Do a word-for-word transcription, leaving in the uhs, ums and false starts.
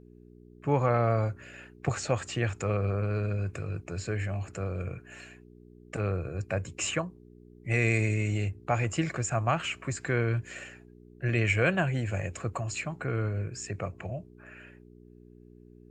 pour, euh, pour sortir de, de, de ce genre de, de- d'addiction. Et paraît-il que ça marche puisque les jeunes arrivent à être conscients que c'est pas bon